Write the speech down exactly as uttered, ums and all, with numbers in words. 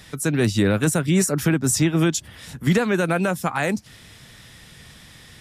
Jetzt sind wir hier. Larissa Ries und Philipp Isherewitsch wieder miteinander vereint.